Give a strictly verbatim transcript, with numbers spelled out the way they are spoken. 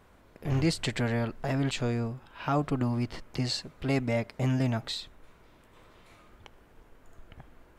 In this tutorial I will show you how to do with this playback in Linux.